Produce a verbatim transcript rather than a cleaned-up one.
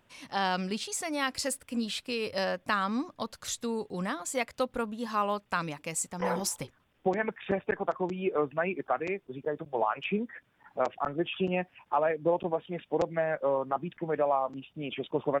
Um, liší se nějak křest knížky uh, tam od křtu u nás? Jak to probíhalo tam? Jaké si tam měl hosty? Pojem křest jako takový uh, znají i tady, říkají tomu launching uh, v angličtině, ale bylo to vlastně s podobné uh, nabídku mi dala místní československá